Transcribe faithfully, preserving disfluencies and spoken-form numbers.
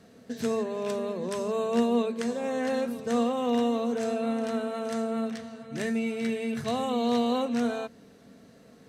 تو گرفتارم نمیخوام